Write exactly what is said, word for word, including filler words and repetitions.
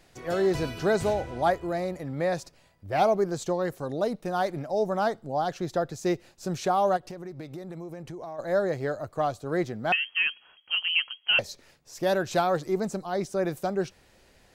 Areas of drizzle, light rain and mist. That'll be the story for late tonight and overnight. We'll actually start to see some shower activity begin to move into our area here across the region. Scattered showers, even some isolated thunderstorms.